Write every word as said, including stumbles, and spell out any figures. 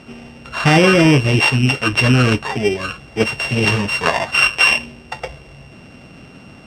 Higher elevations are generally cooler, with occasional frost.